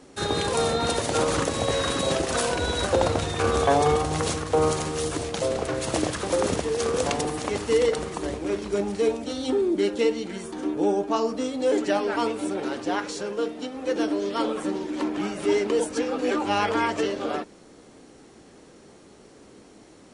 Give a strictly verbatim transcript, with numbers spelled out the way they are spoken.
Көндөн кийин бекерибиз опал дүйнө жалгансың, жакшылык кимге да кылгансың, биз эмес чыгы кара жер.